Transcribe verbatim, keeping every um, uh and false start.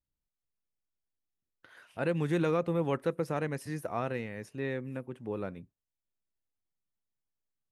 अरे मुझे लगा तुम्हें व्हाट्सएप पे सारे मैसेजेस आ रहे हैं, इसलिए हमने कुछ बोला नहीं।